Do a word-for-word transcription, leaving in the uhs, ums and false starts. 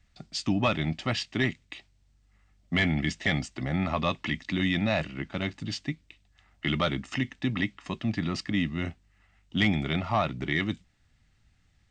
sto bare en tverrstrek. Men hvis tjenestemenn hadde hatt plikt til å gi nærere karakteristikk, ville bare et flyktig blikk fått dem til å skrive «ligner en hardrevet».